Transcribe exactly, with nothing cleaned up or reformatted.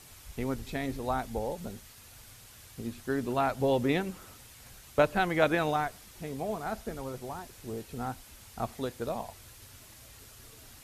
He went to change the light bulb, and he screwed the light bulb in. By the time he got in, the light came on. I was standing over this light switch, and I, I flicked it off.